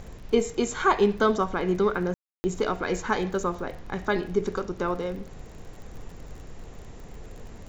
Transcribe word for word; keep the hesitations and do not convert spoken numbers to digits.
it's it's hard in terms of like they don't understand instead of like it's hard in terms of like I find it difficult to tell them